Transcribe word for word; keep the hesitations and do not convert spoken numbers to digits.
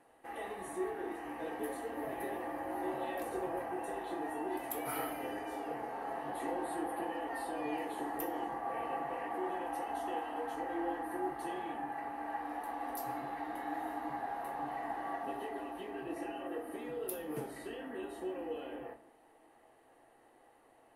Joseph connects on the extra point. And back within a touchdown, twenty-one fourteen. The kickoff unit is out on the field, and they will send this one away.